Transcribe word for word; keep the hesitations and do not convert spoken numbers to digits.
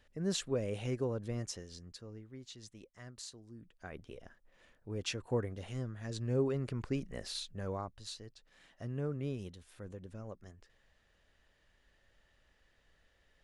In this way, Hegel advances until he reaches the absolute idea, which, according to him, has no incompleteness, no opposite, and no need of further development.